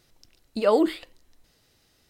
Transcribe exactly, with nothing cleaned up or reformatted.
Jól.